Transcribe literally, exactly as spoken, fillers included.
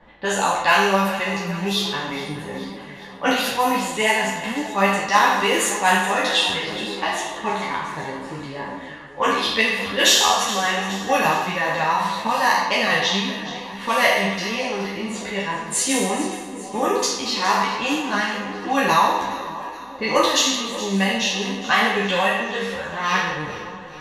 Das auch dann läuft, wenn sie nicht anwesend sind. Und ich freue mich sehr, dass du heute da bist, weil heute spreche ich als Podcasterin zu dir. Und ich bin frisch aus meinem Urlaub wieder da, voller Energy, voller Ideen und Inspiration. Und ich habe in meinem Urlaub den unterschiedlichsten Menschen eine bedeutende Frage